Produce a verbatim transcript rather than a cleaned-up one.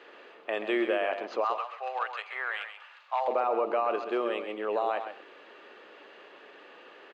and do that. And so I look forward to hearing all about what God is doing in your life.